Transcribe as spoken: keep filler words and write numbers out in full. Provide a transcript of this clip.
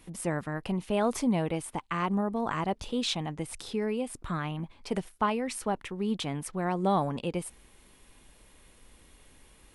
observer can fail to notice the admirable adaptation of this curious pine to the fire-swept regions where alone it is